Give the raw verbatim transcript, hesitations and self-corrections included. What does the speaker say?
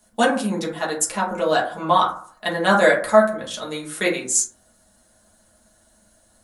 One kingdom had its capital at Hamath, and another at Carchemish on the Euphrates.